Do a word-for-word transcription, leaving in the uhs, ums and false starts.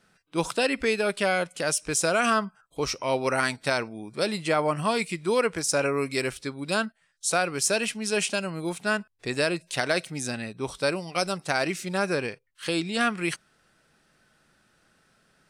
دختری پیدا کرد که از پسره هم خوش آب و رنگتر بود، ولی جوانهایی که دور پسره رو گرفته بودن سر به سرش میذاشتن و میگفتن پدرت کلک میزنه، دختره اونقدر تعریفی نداره، خیلی هم ریخت.